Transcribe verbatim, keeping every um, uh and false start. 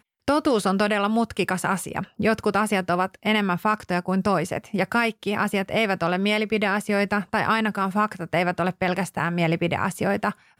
Totuus on todella mutkikas asia. Jotkut asiat ovat enemmän faktoja kuin toiset ja kaikki asiat eivät ole mielipideasioita tai ainakaan faktat eivät ole pelkästään mielipideasioita,